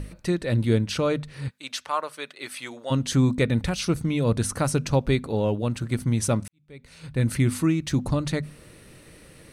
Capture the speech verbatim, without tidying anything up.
and you enjoyed each part of it. If you want to get in touch with me or discuss a topic or want to give me some feedback, then feel free to contact